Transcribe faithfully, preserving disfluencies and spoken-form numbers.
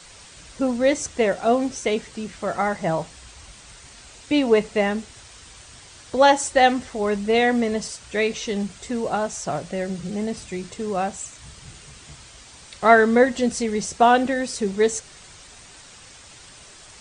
who risk their own safety for our health. Be with them. Bless them for their ministration to us, or their ministry to us. Our emergency responders who risk